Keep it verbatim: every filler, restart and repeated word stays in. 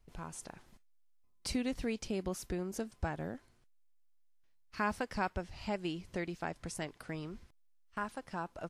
pasta. Two to three tablespoons of butter, half a cup of heavy thirty-five percent cream, half a cup of